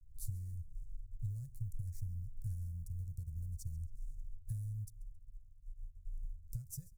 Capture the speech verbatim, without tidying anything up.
Q, light compression and a little bit of limiting, and that's it.